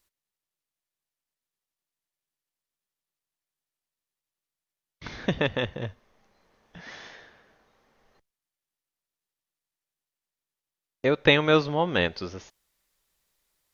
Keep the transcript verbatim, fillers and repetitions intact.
Eu tenho meus momentos, assim.